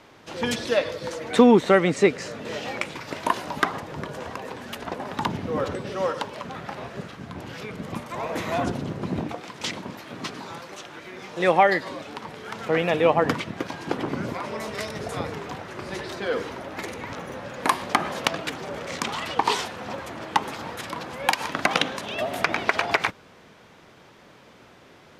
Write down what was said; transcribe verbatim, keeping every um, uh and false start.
Two six. Two serving six. Short, short. A little harder. Karina, a little harder. Six two.